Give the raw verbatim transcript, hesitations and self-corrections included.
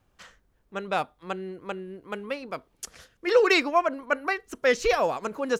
มันแบบมันมันมันไม่แบบไม่รู้ดิกูว่ามันมันไม่สเปเชียลอ่ะมันควรจะ